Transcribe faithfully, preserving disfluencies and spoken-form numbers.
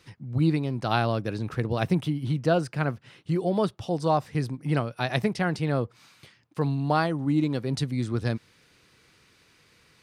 weaving in dialogue that is incredible. I think he he does kind of, he almost pulls off his, you know, I, I think Tarantino, from my reading of interviews with him,